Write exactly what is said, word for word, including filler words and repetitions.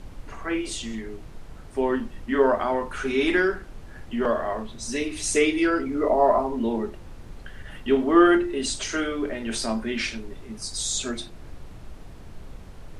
praise you, for you are our Creator, you are our Savior, you are our Lord. Your word is true and your salvation is certain.